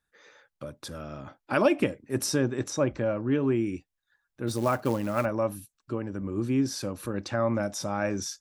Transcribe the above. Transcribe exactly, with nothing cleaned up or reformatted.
But uh, I like it. It's a, it's like a really, there's a lot going on. I love going to the movies. So for a town that size,